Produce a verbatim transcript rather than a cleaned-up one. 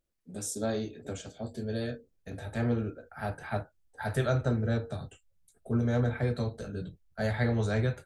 بس بقى ايه، انت مش هتحط مراية، انت هتعمل هت... هت... هتبقى انت المراية بتاعته. كل ما يعمل حاجة تقعد تقلده، اي حاجة مزعجة